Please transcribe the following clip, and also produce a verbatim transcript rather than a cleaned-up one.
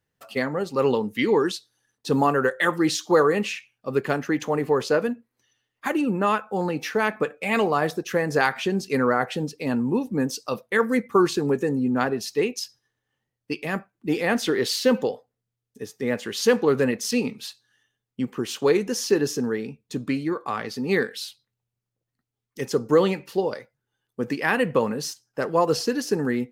cameras, let alone viewers, to monitor every square inch of the country twenty-four seven? How do you not only track but analyze the transactions, interactions, and movements of every person within the United States? The, amp- the answer is simple. It's, the answer is simpler than it seems. You persuade the citizenry to be your eyes and ears. It's a brilliant ploy, with the added bonus that while the citizenry